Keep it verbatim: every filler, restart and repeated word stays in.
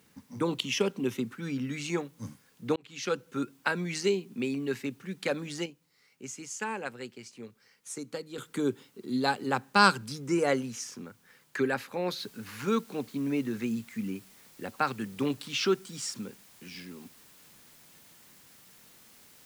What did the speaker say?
Don Quichotte ne fait plus illusion. Don Quichotte peut amuser, mais il ne fait plus qu'amuser. Et c'est ça la vraie question. C'est-à-dire que la, la part d'idéalisme que la France veut continuer de véhiculer, la part de Don Quichotisme, je,